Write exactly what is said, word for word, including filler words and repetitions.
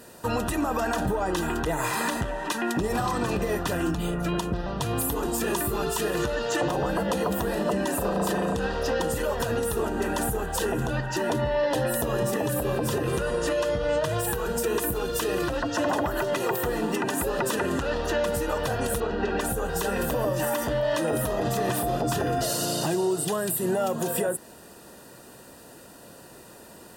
umutima banapwanya yeah ninaona ongeka ini soche soche I wanna be your friend in the soche chiro kani sonde ne soche soche soche soche soche I wanna be your friend in the soche chiro kani sonde ne soche soche soche I was once in love with your